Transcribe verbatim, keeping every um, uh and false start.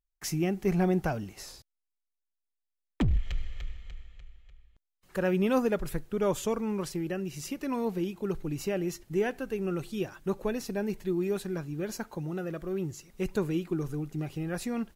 accidentes lamentables. Carabineros de la Prefectura Osorno recibirán diecisiete nuevos vehículos policiales de alta tecnología, los cuales serán distribuidos en las diversas comunas de la provincia. Estos vehículos de última generación